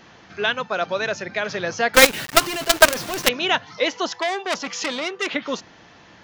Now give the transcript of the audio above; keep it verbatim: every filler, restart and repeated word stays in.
plano para poder acercársele a Sakurai. No tiene tanta respuesta y mira, estos combos, excelente ejecución.